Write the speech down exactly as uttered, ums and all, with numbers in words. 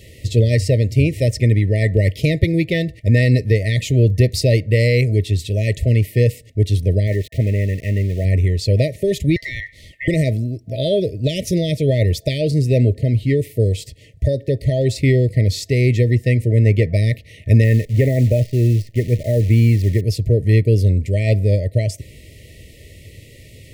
July seventeenth, that's going to be RAGBRAI camping weekend. And then the actual dip site day, which is July twenty-fifth, which is the riders coming in and ending the ride here. So that first weekend, we're going to have all lots and lots of riders. Thousands of them will come here first, park their cars here, kind of stage everything for when they get back, and then get on buses, get with R Vs or get with support vehicles and drive the across the